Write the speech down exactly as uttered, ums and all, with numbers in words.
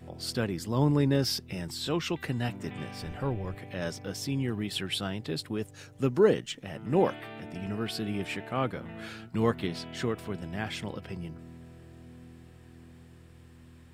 studies loneliness and social connectedness in her work as a senior research scientist with The Bridge at N O R C at the University of Chicago. N O R C is short for the National Opinion